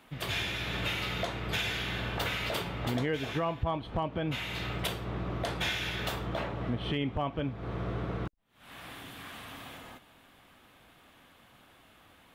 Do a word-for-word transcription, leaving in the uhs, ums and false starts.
You can hear the drum pumps pumping, machine pumping.